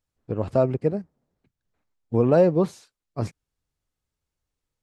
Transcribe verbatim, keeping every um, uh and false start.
روحتها قبل كده. والله بص،